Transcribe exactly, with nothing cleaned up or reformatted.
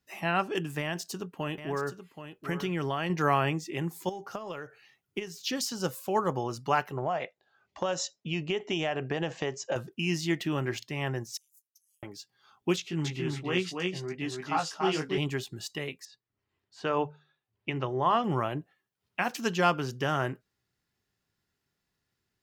have advanced to the point where to the point printing where your line drawings in full color is just as affordable as black and white. Plus, you get the added benefits of easier to understand and see things, which can which reduce, can reduce waste, waste and reduce, and reduce costly, costly or dangerous mistakes. So, in the long run, after the job is done,